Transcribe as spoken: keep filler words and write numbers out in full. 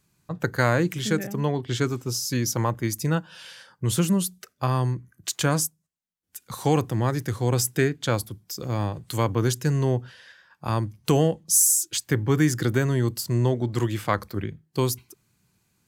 А, така е, и клишетата, да. Много от клишетата си самата истина, но всъщност ам, част хората, младите хора сте част от а, това бъдеще, но а, то ще бъде изградено и от много други фактори. Тоест,